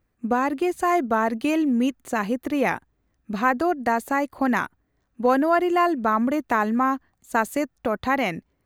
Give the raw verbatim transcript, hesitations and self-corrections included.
ᱵᱟᱨᱜᱮᱥᱟᱭ ᱵᱟᱨᱜᱮᱞ ᱢᱤᱛ ᱥᱟᱹᱦᱤᱛ ᱨᱮᱭᱟᱜ ᱵᱷᱟᱫᱚᱨᱼᱫᱟᱥᱟᱭ ᱠᱷᱚᱱᱟᱜ ᱵᱚᱱᱳᱣᱟᱨᱤᱞᱟᱞ ᱵᱟᱸᱵᱽᱲᱮ ᱛᱟᱞᱢᱟ ᱥᱟᱥᱮᱛ ᱴᱚᱴᱷᱟ ᱨᱮᱱ